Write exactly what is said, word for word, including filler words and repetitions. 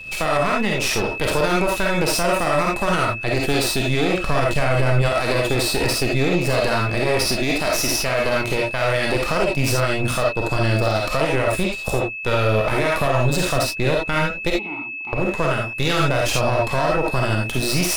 فراهم نمیشد. به خودم گفتم به سر فراهم کنم. اگه تو استودیوی کار کردم یا اگر تو استودیوی زدم، اگر استودیوی تأسیس کردم که در آینده کار دیزاین میخواد بکنه و کار گرافیک، خب اگر کارآموزی خواست بیاد من بگم قبول کنم، بیان بچه ها کار بکنن، تو زیست